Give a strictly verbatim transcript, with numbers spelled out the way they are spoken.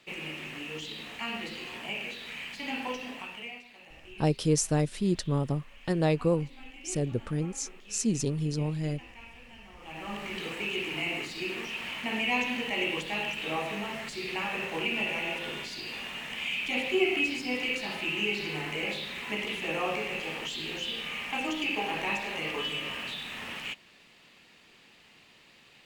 "I kiss thy feet, mother, and I go," said the prince, seizing his own head. Και αυτή επίσης έφτιαξαν φιλίες δυνατές με τρυφερότητα και αφοσίωση, καθώς και υποκατάστατα οικογένειας.